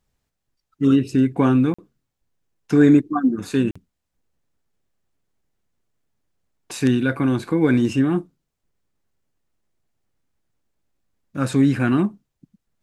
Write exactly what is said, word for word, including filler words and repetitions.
Sí, sí, ¿cuándo? Tú dime cuándo, sí. Sí, la conozco, buenísima. A su hija, ¿no?